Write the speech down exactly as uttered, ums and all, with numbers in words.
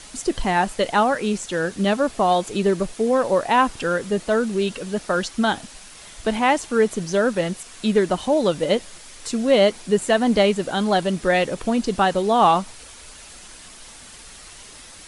comes to pass that our Easter never falls either before or after the third week of the first month, but has for its observance either the whole of it, to wit, the seven days of unleavened bread appointed by the law,